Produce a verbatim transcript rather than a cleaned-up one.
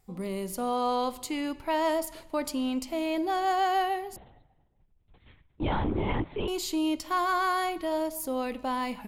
Resolve to press fourteen tailors. Young Nancy, she tied a sword by her